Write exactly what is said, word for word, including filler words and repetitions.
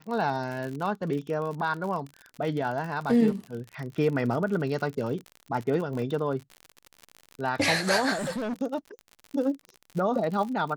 là nó sẽ bị kêu ban, đúng không? Bây giờ á hả, bà kêu Ừ. ừ, thằng kia mày mở mic lên mày nghe tao chửi, bà chửi bằng miệng cho tôi là không đố hệ đố hệ thống nào mà